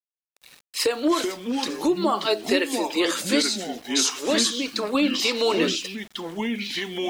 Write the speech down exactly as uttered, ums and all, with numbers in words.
Tamurt teggumma ad terfed yexef-is seg wasmi tewwil timunent.